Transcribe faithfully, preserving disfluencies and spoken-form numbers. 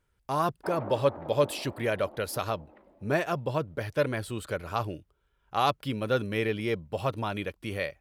آپ کا بہت بہت شکریہ ڈاکٹر صاحب! میں اب بہت بہتر محسوس کر رہا ہوں۔ آپ کی مدد میرے لیے بہت معنی رکھتی ہے۔